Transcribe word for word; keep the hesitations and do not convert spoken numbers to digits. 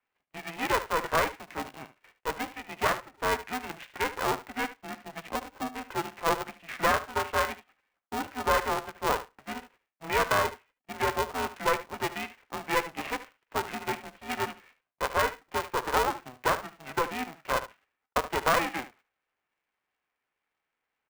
Diese jederzeit-Reifen-Technik ergibt sie die ganze Zeit für den Stress ausgesetzt, müssen sich umgucken, können kaum richtig schlafen wahrscheinlich und so weiter und so fort. Sind mehrmals in der Woche vielleicht unterwegs und werden geschützt von irgendwelchen Tieren. Das heißt, das da draußen, das ist ein Überlebenskampf. Auf der Weide